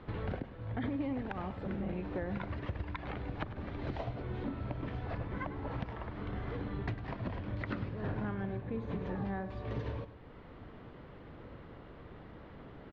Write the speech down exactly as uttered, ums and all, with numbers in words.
Onion blossom maker. How many pieces it has.